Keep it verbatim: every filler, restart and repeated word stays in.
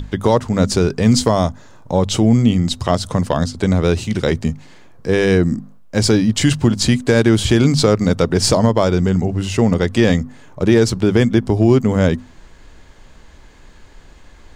det er godt, hun har taget ansvar, og tonen i hendes pressekonferencer, den har været helt rigtig. Øh, altså i tysk politik, der er det jo sjældent sådan, at der bliver samarbejdet mellem opposition og regering, og det er altså blevet vendt lidt på hovedet nu her.